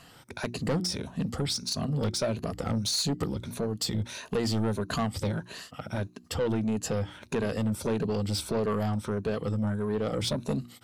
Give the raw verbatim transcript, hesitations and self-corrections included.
I can go to in person. So I'm really excited about that. I'm super looking forward to Lazy River Conf there. I, I totally need to get a, an inflatable and just float around for a bit with a margarita or something.